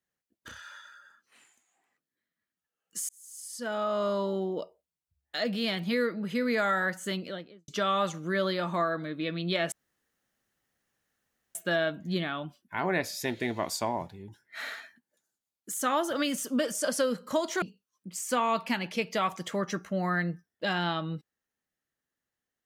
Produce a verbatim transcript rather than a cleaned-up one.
So again, here here we are saying, like, is Jaws really a horror movie? I mean, yes. The, you know, I would ask the same thing about Saw, dude. Saw's, I mean, but so, so culturally, Saw kind of kicked off the torture porn um,